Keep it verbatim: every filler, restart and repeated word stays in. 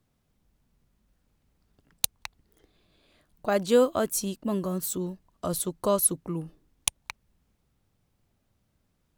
Kwajo ɔ́tí kpɔŋgɔ́sú ɔsúkɔ́ sukulu.